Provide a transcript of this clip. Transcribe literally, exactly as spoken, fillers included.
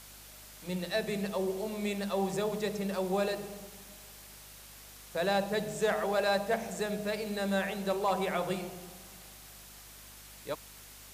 من أب أو أم أو زوجة أو ولد، فلا تجزع ولا تحزن فإن ما عند الله عظيم.